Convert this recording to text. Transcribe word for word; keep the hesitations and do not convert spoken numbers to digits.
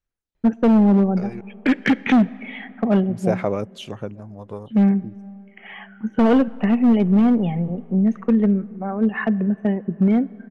نفس الموضوع ده. ايوه. هقول لك مساحة برضه. بقى تشرح لنا الموضوع مم. أكيد. بص هقول لك، انت عارف ان الادمان، يعني الناس كل ما اقول لحد مثلا ادمان